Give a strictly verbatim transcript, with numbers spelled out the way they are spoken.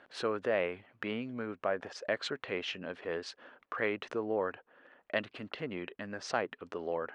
So they, being moved by this exhortation of his, prayed to the Lord, and continued in the sight of the Lord.